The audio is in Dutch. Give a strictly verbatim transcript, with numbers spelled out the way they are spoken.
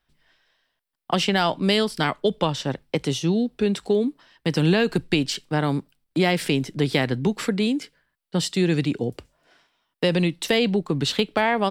Als je nou mailt naar oppasser apenstaartje zoel punt com met een leuke pitch waarom jij vindt dat jij dat boek verdient, dan sturen we die op. We hebben nu twee boeken beschikbaar,